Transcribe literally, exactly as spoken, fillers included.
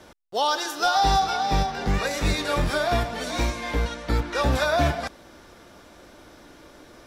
What is love? Baby, don't hurt me. Don't hurt me.